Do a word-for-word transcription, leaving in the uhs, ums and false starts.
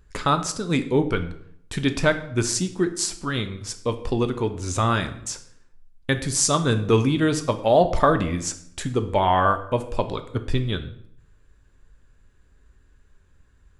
constantly open to detect the secret springs of political designs, and to summon the leaders of all parties to the bar of public opinion.